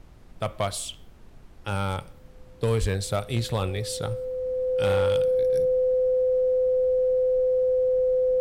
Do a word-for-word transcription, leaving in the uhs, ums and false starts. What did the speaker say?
tapas ää, toisensa Islannissa ää,